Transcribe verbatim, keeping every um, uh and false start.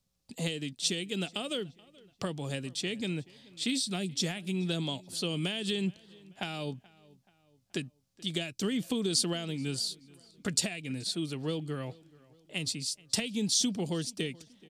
headed chick and the other purple headed chick, and she's like jacking them off. So imagine how the you got three fooders surrounding this protagonist who's a real girl, and she's taking Super Horse dick